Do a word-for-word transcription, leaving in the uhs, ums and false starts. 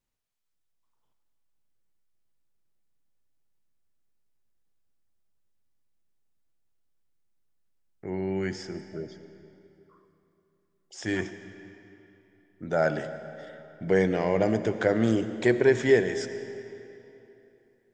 Uy, súper. Sí, dale. Bueno, ahora me toca a mí. ¿Qué prefieres?